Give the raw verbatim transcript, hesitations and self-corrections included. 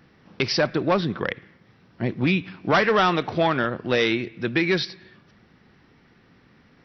except it wasn't great. Right? We, right around the corner lay the biggest